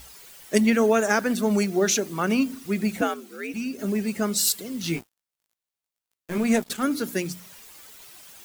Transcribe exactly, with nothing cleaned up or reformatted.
And you know what happens when we worship money? We become greedy and we become stingy. And we have tons of things.